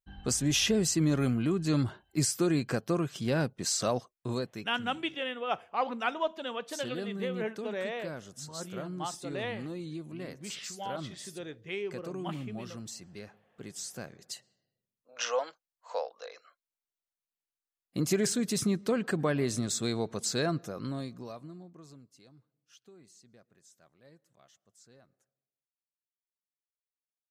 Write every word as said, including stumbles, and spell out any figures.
посвящаю семерым людям, истории которых я описал в этой книге. Вселенная не только кажется странностью, но и является странностью, которую мы можем себе представить. Джон Холдейн. Интересуйтесь не только болезнью своего пациента, но и главным образом тем, что из себя представляет ваш пациент.